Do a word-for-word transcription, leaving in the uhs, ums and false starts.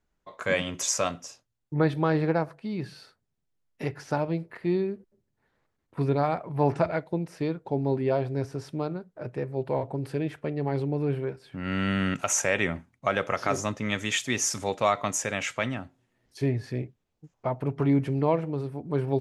Ok, interessante. Mas mais grave que isso é que sabem que poderá voltar a acontecer, como aliás nessa semana até voltou a acontecer em Espanha mais uma ou duas vezes. Hum, a sério? Olha, por acaso Sim. não tinha visto isso. Voltou a acontecer em Espanha? Sim, sim. Pá, por períodos menores, mas, mas